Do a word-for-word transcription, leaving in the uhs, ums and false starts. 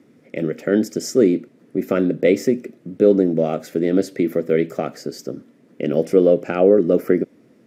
and returns to sleep, we find the basic building blocks for the M S P four thirty clock system: an ultra-low power, low frequency